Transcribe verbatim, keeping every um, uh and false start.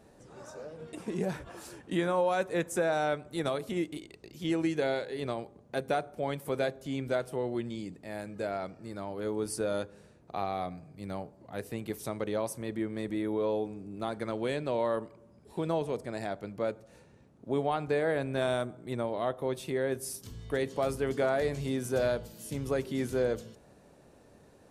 Yeah, you know what? It's um, you know he he lead a you know at that point for that team, that's what we need, and um, you know it was uh, um, you know I think if somebody else maybe maybe will not gonna win, or who knows what's gonna happen, but we won there, and uh, you know our coach here, it's great positive guy, and he's uh, seems like he's a